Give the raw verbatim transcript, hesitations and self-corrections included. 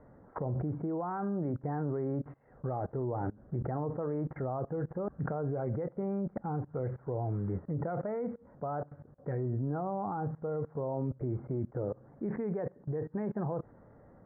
From P C one we can reach router one. We can also reach router two because we are getting answers from this interface, but there is no answer from P C two. If you get destination host